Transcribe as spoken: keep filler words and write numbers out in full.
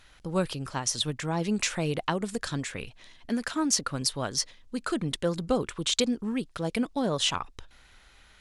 The working classes were driving trade out of the country, and the consequence was we couldn't build a boat which didn't reek like an oil shop.